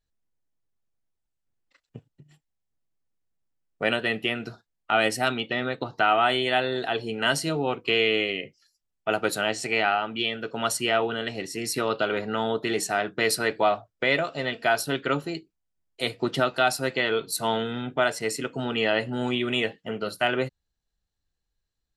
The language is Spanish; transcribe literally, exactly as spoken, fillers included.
Bueno, te entiendo. A veces a mí también me costaba ir al, al gimnasio porque o las personas se quedaban viendo cómo hacía uno el ejercicio o tal vez no utilizaba el peso adecuado. Pero en el caso del CrossFit, he escuchado casos de que son, para así decirlo, comunidades muy unidas. Entonces tal vez